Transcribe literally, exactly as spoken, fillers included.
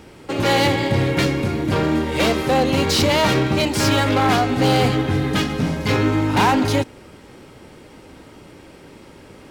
È felice insieme a me, anche